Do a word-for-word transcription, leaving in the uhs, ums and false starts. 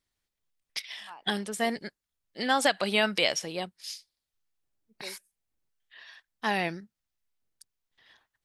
Vale, Entonces, n- no sé, pues yo empiezo ya. ok. A ver.